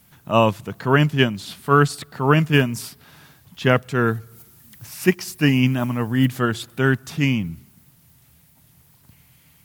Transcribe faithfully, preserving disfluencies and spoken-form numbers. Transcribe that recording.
of the Corinthians. First Corinthians chapter sixteen, I'm going to read verse thirteen.